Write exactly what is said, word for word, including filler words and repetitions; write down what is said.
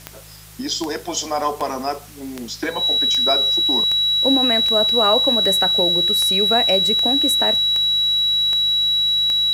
Isso reposicionará o Paraná com extrema competitividade no futuro. O momento atual, como destacou Guto Silva, é de conquistar